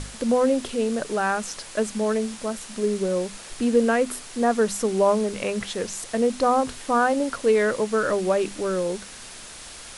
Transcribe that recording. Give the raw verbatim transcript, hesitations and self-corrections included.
The morning came at last, as mornings blessedly will be, the nights never so long and anxious, and it dawned fine and clear over a white world.